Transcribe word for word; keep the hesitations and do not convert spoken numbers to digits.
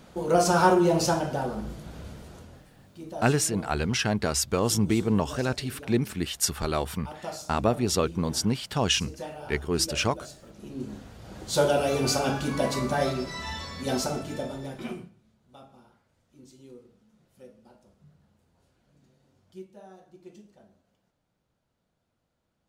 Alles in allem scheint das Börsenbeben noch relativ glimpflich zu verlaufen. Aber wir sollten uns nicht täuschen. Der größte Schock?